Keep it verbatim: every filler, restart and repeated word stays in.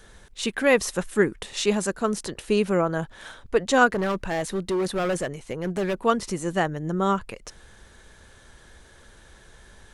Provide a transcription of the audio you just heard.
She craves for fruit, she has a constant fever on her, but Jargonelle pears will do as well as anything, and there are quantities of them in the market.